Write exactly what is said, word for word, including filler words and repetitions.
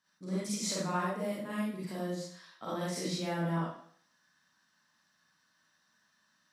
Lindsay survived that night because Alexis yelled out,